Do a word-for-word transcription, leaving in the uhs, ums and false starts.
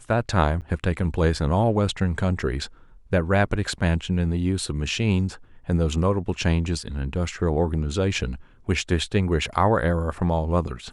that time have taken place in all Western countries, that rapid expansion in the use of machines and those notable changes in industrial organization which distinguish our era from all others.